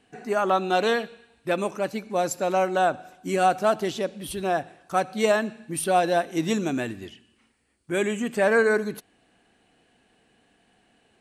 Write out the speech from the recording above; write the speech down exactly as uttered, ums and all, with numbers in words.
ettiği alanları demokratik vasıtalarla ihata teşebbüsüne katiyen müsaade edilmemelidir. Bölücü terör örgütü